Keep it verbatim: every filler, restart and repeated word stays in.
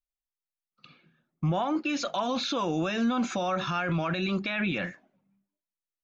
Monk is also well known for her modelling career.